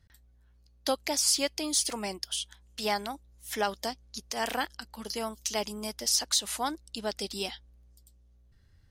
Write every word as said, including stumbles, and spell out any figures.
Toca siete instrumentos: piano, flauta, guitarra, acordeón, clarinete, saxofón y batería.